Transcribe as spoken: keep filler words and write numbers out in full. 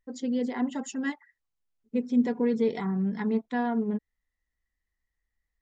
হচ্ছে গিয়ে যে আমি সবসময় চিন্তা করি যে আম, আমি একটা